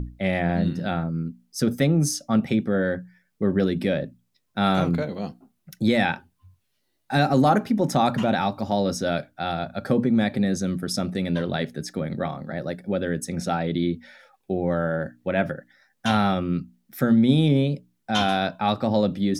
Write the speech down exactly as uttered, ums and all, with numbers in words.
And mm. um, so things on paper were really good. Um, okay, wow. Yeah. A, a lot of people talk about alcohol as a, uh, a coping mechanism for something in their life that's going wrong, right? Like whether it's anxiety or whatever. Um, for me, uh, alcohol abuse